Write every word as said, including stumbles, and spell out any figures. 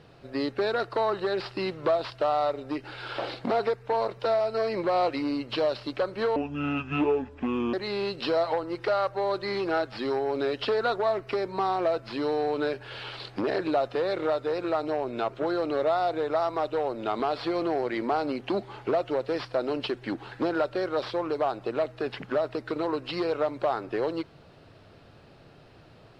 Per accogliere sti bastardi, ma che portano in valigia sti campioni di Alterigia, ogni capo di nazione c'era qualche malazione. Nella terra della nonna puoi onorare la Madonna, ma se onori mani tu, la tua testa non c'è più. Nella terra sollevante la, te- la tecnologia è rampante, ogni